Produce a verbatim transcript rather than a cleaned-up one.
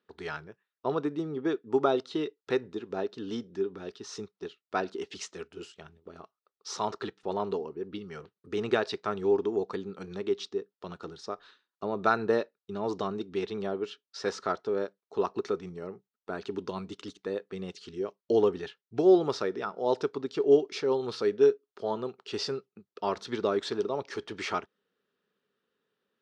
budu yani. Ama dediğim gibi bu belki pad'dir, belki lead'dir, belki synth'tir, belki F X'tir düz yani bayağı sound clip falan da olabilir bilmiyorum. Beni gerçekten yordu, vokalinin önüne geçti bana kalırsa. Ama ben de inanılmaz dandik Behringer bir ses kartı ve kulaklıkla dinliyorum. Belki bu dandiklik de beni etkiliyor olabilir. Bu olmasaydı yani o altyapıdaki o şey olmasaydı puanım kesin artı bir daha yükselirdi ama kötü bir şarkı.